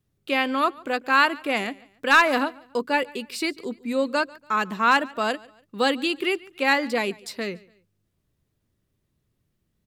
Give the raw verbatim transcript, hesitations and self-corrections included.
कैनोक प्रकारकेँ प्रायः ओकर इच्छित उपयोगक आधार पर वर्गीकृत कयल जाइत छै।